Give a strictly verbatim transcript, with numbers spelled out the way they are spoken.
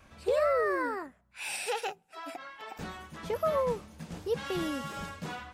Yeah! Yoo-hoo! Yippee!